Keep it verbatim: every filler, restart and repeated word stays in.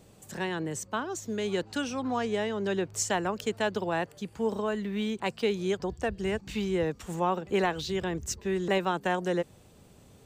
en espace, mais il y a toujours moyen. On a le petit salon qui est à droite, qui pourra, lui, accueillir d'autres tablettes, puis euh, pouvoir élargir un petit peu l'inventaire de la